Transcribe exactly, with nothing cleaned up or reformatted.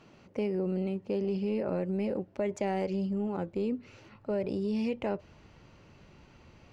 घूमने के लिए और मैं ऊपर जा रही हूँ अभी। और ये है टॉप